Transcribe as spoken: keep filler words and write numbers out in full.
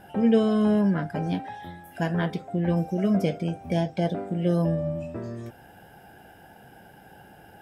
gulung, makanya karena digulung-gulung jadi dadar gulung.